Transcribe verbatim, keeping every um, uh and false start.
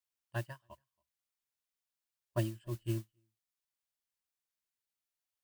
大家好，欢迎收听